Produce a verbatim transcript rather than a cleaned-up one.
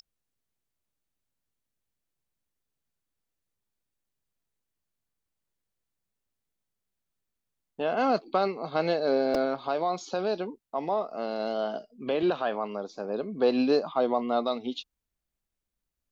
Ya evet, ben hani e, hayvan severim ama e, belli hayvanları severim. Belli hayvanlardan hiç